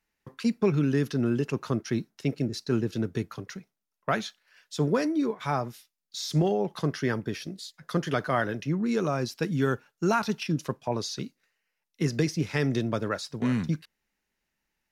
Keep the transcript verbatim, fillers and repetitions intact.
people who lived in a little country thinking they still lived in a big country, right? So when you have small country ambitions, a country like Ireland, you realize that your latitude for policy is basically hemmed in by the rest of the world. Mm. You